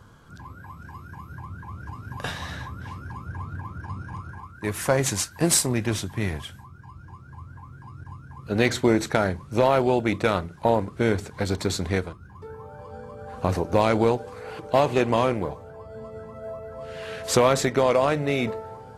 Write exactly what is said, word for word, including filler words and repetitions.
Their faces instantly disappeared. The next words came, "Thy will be done on earth as it is in heaven." I thought, thy will? I've led my own will. So I said, God, I need